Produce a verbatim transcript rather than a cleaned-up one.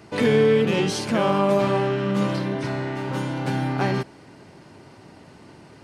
König kommt.